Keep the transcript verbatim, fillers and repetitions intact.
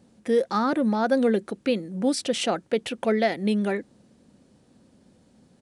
ஆறு மாதங்களுக்குப் பின் booster shot பெற்றுக்கொள்ள நீங்கள்